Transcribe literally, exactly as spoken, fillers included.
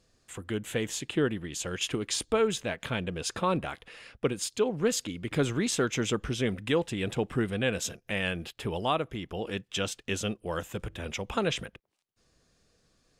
for good faith security research to expose that kind of misconduct, but it's still risky because researchers are presumed guilty until proven innocent, and to a lot of people, it just isn't worth the potential punishment.